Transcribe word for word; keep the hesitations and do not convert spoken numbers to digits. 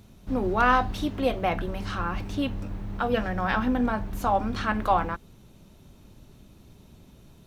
หนูว่าพี่เปลี่ยนแบบดีไหมคะที่เอาอย่างน้อยๆเอาให้มันมาซ้อมทันก่อนนะ